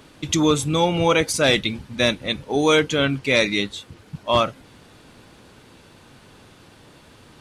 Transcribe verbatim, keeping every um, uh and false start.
It was no more exciting than an overturned carriage, or